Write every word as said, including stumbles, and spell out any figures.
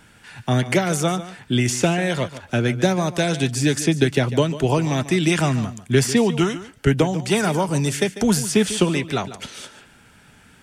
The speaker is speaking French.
en gazant les serres avec davantage de dioxyde de carbone pour augmenter les rendements. Le C O deux peut donc bien avoir un effet positif sur les plantes.